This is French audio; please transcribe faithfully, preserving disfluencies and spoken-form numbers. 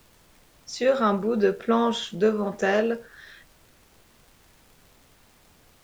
Sur un bout de planche devant elle